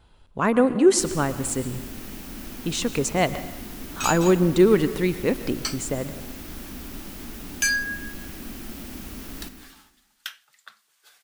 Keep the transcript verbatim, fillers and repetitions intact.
Why don't you supply the city? He shook his head. I wouldn't do it at three fifty, he said.